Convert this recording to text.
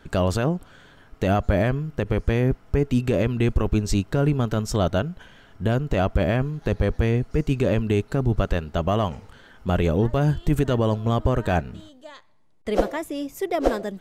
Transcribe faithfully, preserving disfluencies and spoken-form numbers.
Kalsel, T A P M, T P P, P tiga M D Provinsi Kalimantan Selatan, dan T A P M, T P P, P tiga M D Kabupaten Tabalong. Maria Ulpah, T V Tabalong melaporkan. Terima kasih sudah menonton